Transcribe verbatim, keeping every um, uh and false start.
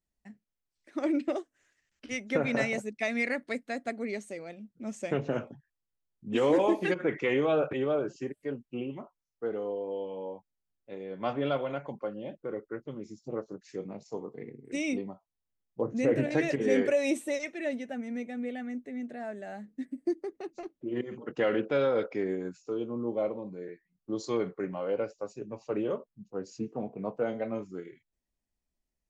¿O no? ¿Qué, qué opináis acerca de mi respuesta? Está curiosa igual, no sé. Yo, fíjate que iba, iba a decir que el clima, pero eh, más bien la buena compañía, pero creo que me hiciste reflexionar sobre el Sí, clima. Porque dentro de ahorita mí lo, lo que, improvisé, pero yo también me cambié la mente mientras hablaba. sí, porque ahorita que estoy en un lugar donde incluso en primavera está haciendo frío, pues sí, como que no te dan ganas de,